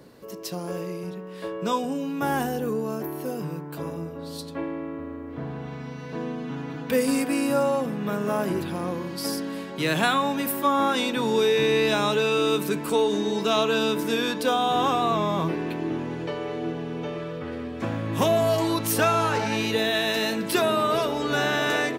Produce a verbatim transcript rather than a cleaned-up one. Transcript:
The tide, no matter what the cost. Baby, you're my lighthouse. You help me find a way out of the cold, out of the dark. Hold tight and don't